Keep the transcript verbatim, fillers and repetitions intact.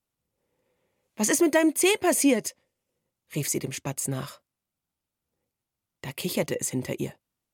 »Was ist mit deinem Zeh passiert?« rief sie dem Spatz nach. Da kicherte es hinter ihr.